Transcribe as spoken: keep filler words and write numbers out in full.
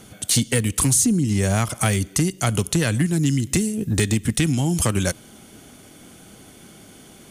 qui est de trente-six milliards, a été adopté à l'unanimité des députés membres de la